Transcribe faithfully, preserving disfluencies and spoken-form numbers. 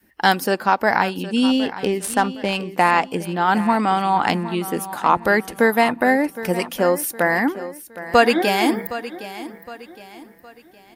Um, so the copper I U D is something that is non-hormonal and uses copper to prevent birth because it kills sperm. But again,